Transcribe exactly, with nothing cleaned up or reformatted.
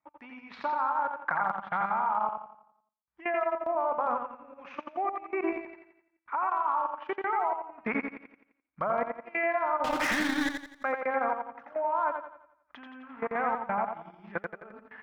地山岗上，有我们无数的好兄弟，没有吃，没有穿，只有那敌人